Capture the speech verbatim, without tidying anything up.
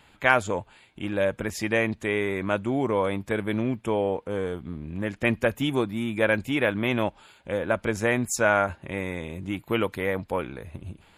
caso il presidente Maduro è intervenuto eh, nel tentativo di garantire almeno eh, la presenza eh, di quello che è un po' il,